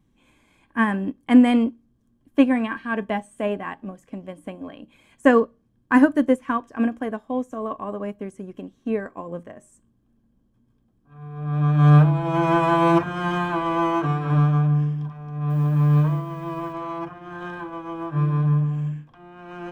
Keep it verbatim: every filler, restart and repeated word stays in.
Um, and then figuring out how to best say that most convincingly. So I hope that this helped. I'm going to play the whole solo all the way through so you can hear all of this.